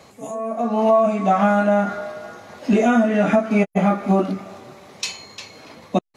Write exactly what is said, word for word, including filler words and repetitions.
Allah Ta'ala li ahli al-haqqi haqqun